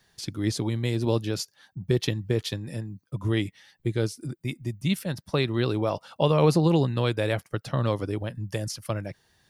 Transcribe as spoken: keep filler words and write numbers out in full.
disagree, so we may as well just bitch and bitch and, and agree, because the, the defense played really well. Although I was a little annoyed that after a turnover, they went and danced in front of that